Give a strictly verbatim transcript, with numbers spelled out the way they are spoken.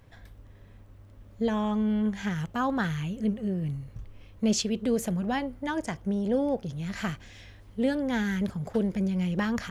ลองหาเป้าหมายอื่นๆในชีวิตดูสมมติว่านอกจากมีลูกอย่างเงี้ยค่ะเรื่องงานของคุณเป็นยังไงบ้างค